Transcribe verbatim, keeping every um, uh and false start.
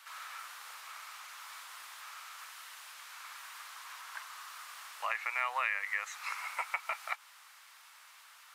Life in L A, I guess.